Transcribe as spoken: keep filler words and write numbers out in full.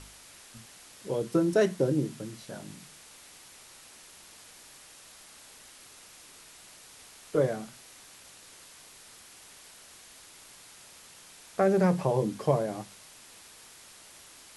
我正在等你分享。对啊，但是他跑很快啊。